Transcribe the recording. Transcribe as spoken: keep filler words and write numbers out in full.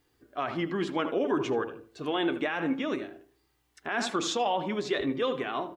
uh, Hebrews went over Jordan to the land of Gad and Gilead. As for Saul, he was yet in Gilgal,